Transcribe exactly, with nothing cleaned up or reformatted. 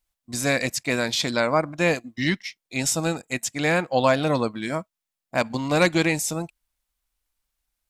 bize etki eden şeyler var. Bir de büyük insanın etkileyen olaylar olabiliyor. Ha, bunlara göre insanın